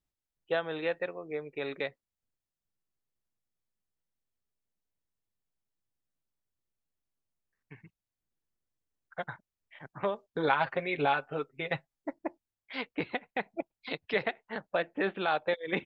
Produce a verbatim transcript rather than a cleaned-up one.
क्या मिल गया तेरे को गेम खेल के? वो लाख नहीं लात होती है। क्या? क्या? पच्चीस लाते मिली?